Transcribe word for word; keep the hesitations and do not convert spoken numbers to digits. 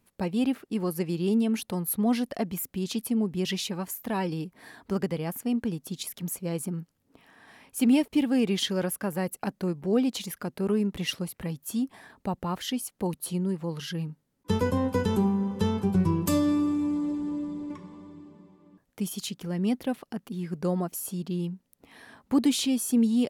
поверив его заверениям, что он сможет обеспечить им убежище в Австралии благодаря своим политическим связям. Семья впервые решила рассказать о той боли, через которую им пришлось пройти, попавшись в паутину его лжи. Тысячи километров от их дома в Сирии. Будущее семьи